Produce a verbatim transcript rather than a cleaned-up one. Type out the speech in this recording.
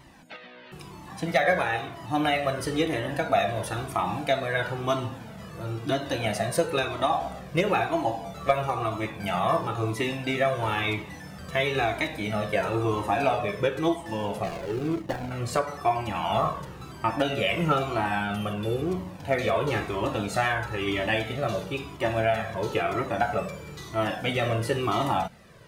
Xin chào các bạn, hôm nay mình xin giới thiệu đến các bạn một sản phẩm camera thông minh đến từ nhà sản xuất Level. Nếu bạn có một văn phòng làm việc nhỏ mà thường xuyên đi ra ngoài, hay là các chị nội trợ vừa phải lo việc bếp núc vừa phải chăm sóc con nhỏ, hoặc đơn giản hơn là mình muốn theo dõi nhà cửa từ xa, thì đây chính là một chiếc camera hỗ trợ rất là đắc lực. Rồi, bây giờ mình xin mở hộp.